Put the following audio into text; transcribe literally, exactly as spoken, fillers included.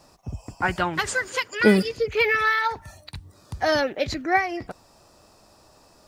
I don't. Actually, check my mm. YouTube channel out. Um, it's a grave.